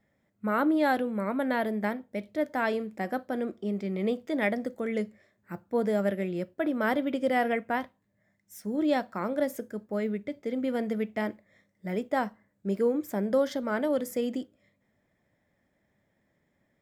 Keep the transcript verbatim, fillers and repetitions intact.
மாமியாரும் மாமனாருந்தான் பெற்ற தாயும் தகப்பனும் என்று நினைத்து நடந்து கொள்ளு. அப்போது அவர்கள் எப்படி மாறிவிடுகிறார்கள் பார். சூர்யா காங்கிரஸுக்கு போய்விட்டு திரும்பி வந்து விட்டான். லலிதா, மிகவும் சந்தோஷமான ஒரு செய்தி.